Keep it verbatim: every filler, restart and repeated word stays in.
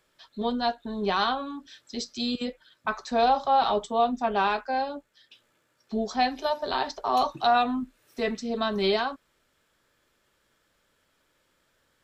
Monaten, Jahren sich die Akteure, Autoren, Verlage, Buchhändler vielleicht auch ähm, dem Thema näher.